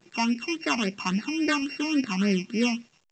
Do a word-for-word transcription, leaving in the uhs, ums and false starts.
장 칠 절에 단 한 병 쏘은 담에 이기에